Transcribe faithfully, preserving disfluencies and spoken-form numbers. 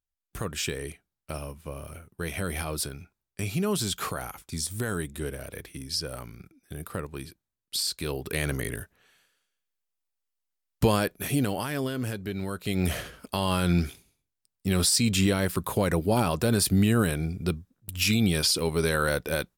protege of uh, Ray Harryhausen. And he knows his craft. He's very good at it. He's um, an incredibly skilled animator. But, you know, I L M had been working on, you know, C G I for quite a while. Dennis Murin, the genius over there at, at